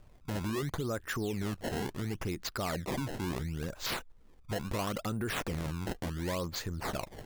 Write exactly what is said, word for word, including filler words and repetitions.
Now the intellectual nature imitates God chiefly in this, that God understands and loves himself.